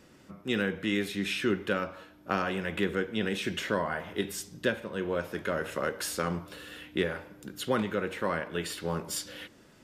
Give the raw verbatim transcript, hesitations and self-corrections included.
you know, beers you should, uh, uh, you know, give it, you know, you should try. It's definitely worth a go, folks. Um, yeah, it's one you got to try at least once.